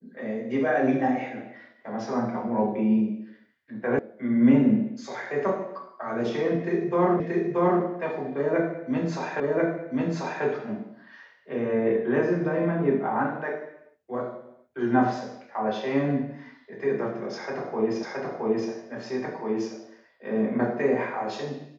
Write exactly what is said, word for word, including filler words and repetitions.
آآ دي بقى لينا إحنا، كمثلًا كمربيين، أنت لا من صحتك علشان تقدر تقدر تاخد بالك من صح بالك من صحتهم. آآ لازم دايمًا يبقى عندك وقت لنفسك، علشان تقدر تبقى صحتك كويسة صحتك كويسة، نفسيتك كويسة، آآ مرتاح علشان